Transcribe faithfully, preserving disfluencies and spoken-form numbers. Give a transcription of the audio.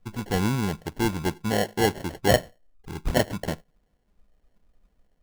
Petite en ligne propose des vêtements et accessoires pour les pratiquants.